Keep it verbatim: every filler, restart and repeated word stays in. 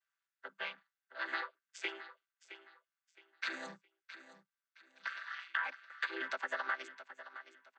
Bem, aham, sim, sim, sim. Ai, eu tô fazendo mal, eu tô fazendo mal, eu tô fazendo mal.